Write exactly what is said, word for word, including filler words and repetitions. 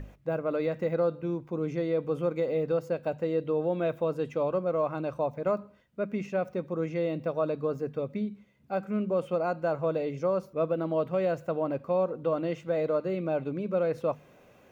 در ولایت هرات دو پروژه بزرگ احداث قطعه دوم فاز چهارم راهن خاف-هرات و پیشرفت پروژه انتقال گاز تاپی اکنون با سرعت در حال اجراست و به نمادهای از توان کار، دانش و اراده مردمی برای ساخت